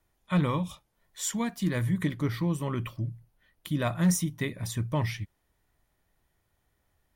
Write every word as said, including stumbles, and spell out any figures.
Alors, soit il a vu quelque chose dans le trou, qui l'a incité à se pencher.